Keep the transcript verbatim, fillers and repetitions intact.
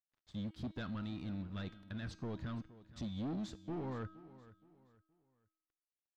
So you keep that money in like an escrow account to use, or